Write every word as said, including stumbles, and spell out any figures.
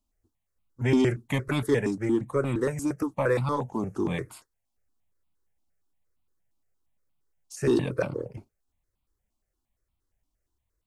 Vivir, ¿qué prefieres? ¿Vivir con el ex de tu pareja o con tu ex? Sí, yo también.